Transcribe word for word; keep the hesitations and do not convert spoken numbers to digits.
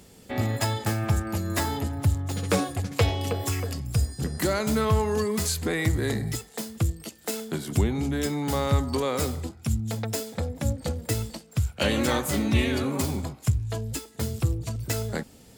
Got no roots, baby. There's wind in my blood. Ain't nothing new.